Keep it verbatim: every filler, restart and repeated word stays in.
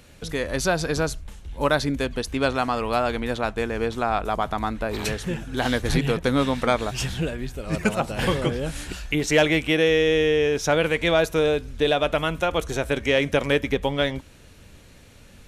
Es que esas, esas horas intempestivas de la madrugada que miras la tele, ves la, la batamanta y ves, la necesito, tengo que comprarla. Yo no la he visto, la batamanta. ¿eh? Y si alguien quiere saber de qué va esto de, de la batamanta, pues que se acerque a internet y que ponga en